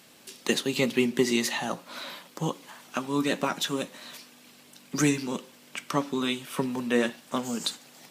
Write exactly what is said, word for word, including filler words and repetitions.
this weekend's been busy as hell, but I will get back to it really much properly from Monday onwards.